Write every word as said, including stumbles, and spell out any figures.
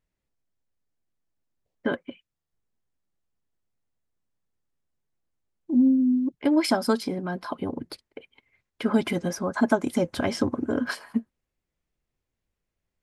对。嗯，诶，我小时候其实蛮讨厌我姐的，就会觉得说她到底在拽什么呢？